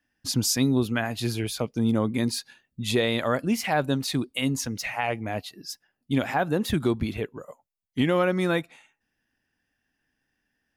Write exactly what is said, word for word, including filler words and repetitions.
some singles matches or something, you know, against Jay, or at least have them two in some tag matches. You know, have them two go beat Hit Row. You know what I mean? Like,